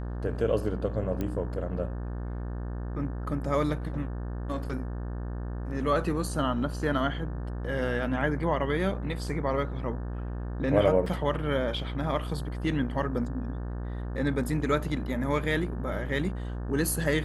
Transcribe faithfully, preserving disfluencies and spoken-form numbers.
تنتقل قصدي للطاقة النظيفة والكلام ده. كنت كنت هقول لك النقطة دي دلوقتي. بص انا عن نفسي انا واحد آه، يعني عايز اجيب عربية، نفسي اجيب عربية كهرباء، لان وانا حتى برضه. حوار شحنها ارخص بكتير من حوار البنزين. لان البنزين دلوقتي يعني هو غالي بقى غالي ولسه هيغلى